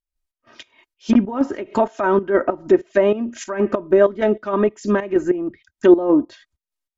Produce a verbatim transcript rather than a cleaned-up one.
He was a co-founder of the famed Franco-Belgian comics magazine "Pilote".